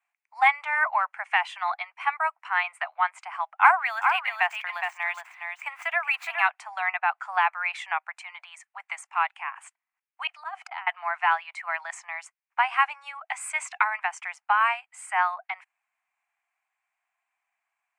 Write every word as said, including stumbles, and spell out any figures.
lender or professional in Pembroke Pines that wants to help our real estate, our real investor, estate investor listeners, listeners, consider reaching out to learn about collaboration opportunities with this podcast. We'd love to add more value to our listeners by having you assist our investors buy, sell, and